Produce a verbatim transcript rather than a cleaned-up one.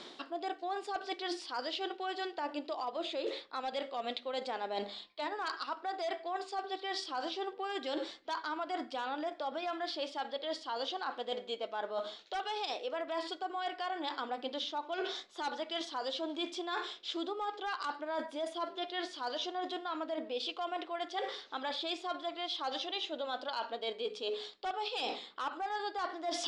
আপনাদের কোন সাবজেক্টের সাজেশন প্রয়োজন তা কিন্তু অবশ্যই আমাদের কমেন্ট করে জানাবেন, কেননা আপনাদের কোন সাবজেক্টের সাজেশন প্রয়োজন তা আমাদের জানালে তবেই আমরা সেই সাবজেক্টের সাজেশন আপনাদের দিতে পারবো। তবে হ্যাঁ, এবার ব্যস্ততাময়ের কারণে আমরা কিন্তু সকল সাবজেক্টের সাজেশন দিচ্ছি না, শুধুমাত্র আপনারা যে সাবজেক্টের সাজেশনের জন্য আমাদের বেশি কমেন্ট করেছেন আমরা সেই সাবজেক্টের সাজেশনই শুধুমাত্র আপনাদের দিচ্ছি। তবে হ্যাঁ, আপনারা যদি আপনাদের